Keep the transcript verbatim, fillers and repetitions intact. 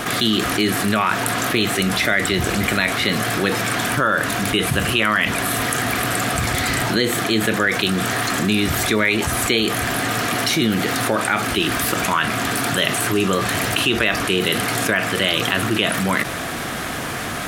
he is not facing charges in connection with her disappearance. This is a breaking news story. Stay tuned for updates on this. We will keep you updated throughout the day as we get more